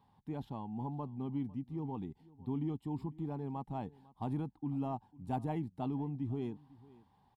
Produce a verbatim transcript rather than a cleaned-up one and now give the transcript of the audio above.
আসা মোহাম্মদ নবীর দ্বিতীয় বলে দলীয় চৌষট্টি রানের মাথায় হযরত উল্লাহ জাজাইর তালুবন্দী হয়ে